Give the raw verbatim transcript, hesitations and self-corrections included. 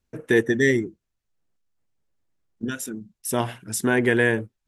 تضايق مثلا، صح، اسماء جلال.